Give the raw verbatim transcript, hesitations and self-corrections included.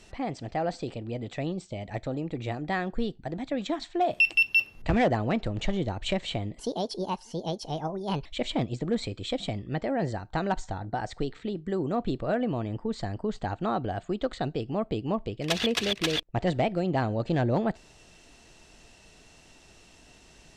Pence, Matteo ticket, we had the train instead. I told him to jump down quick, but the battery just flipped. Camera down, went home, charged it up, Chef Chen. C H E F C H A O E N. Chef Chen is the blue city. Chef Chen, Matteo runs up, time lapse start, bus, quick, flip, blue, no people, early morning, cool sun, cool stuff, no bluff. We took some pig, more pig, more pig, and then click, click, click. Matteo's back going down, walking along.